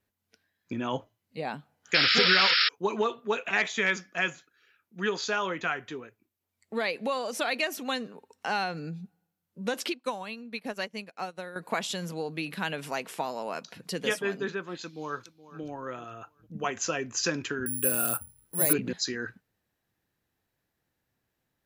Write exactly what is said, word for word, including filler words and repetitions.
You know? Yeah. Got to figure out what, what, what actually has, has real salary tied to it. Right. Well, so I guess when, um, let's keep going because I think other questions will be kind of like follow up to this. Yeah, there's, one. there's definitely some more, more, uh, Whiteside centered, uh, right. goodness here.